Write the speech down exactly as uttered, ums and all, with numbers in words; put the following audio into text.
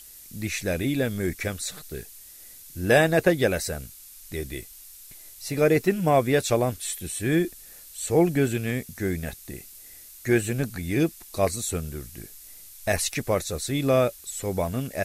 dişləri ilə möhkəm sıxdı. Lənətə gələsən, dedi. Siqaretin maviyə çalan tüstüsü sol gözünü göynətdi. Gözünü qıyıb qazı söndürdü. Əski parçası ilə sobanın